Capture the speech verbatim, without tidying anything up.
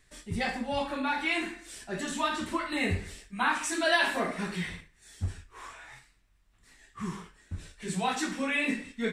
If you have to walk them back in, I just want you putting in maximal effort. Okay. Because what you put in, you're